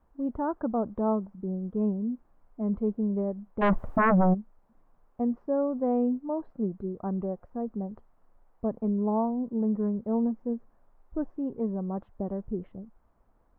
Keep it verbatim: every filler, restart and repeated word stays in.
We talk about dogs being game and taking their death forward, and so they mostly do under excitement, but in long, lingering illnesses, Pussy is a much better patient.